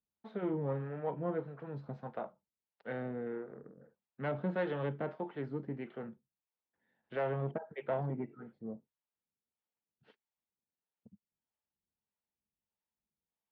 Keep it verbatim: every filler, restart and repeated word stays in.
Heu, ouais, moi moi avec mon clone, on sera sympa. Heu, mais après, c'est vrai que j'aimerais pas trop que les autres aient des clones. Genre, j'aimerais pas que mes parents aient des clones, tu vois?